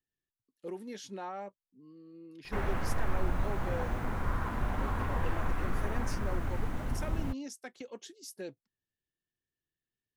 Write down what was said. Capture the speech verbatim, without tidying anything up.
również na środowiska naukowe, na temat konferencji naukowych, to wcale nie jest takie oczywiste.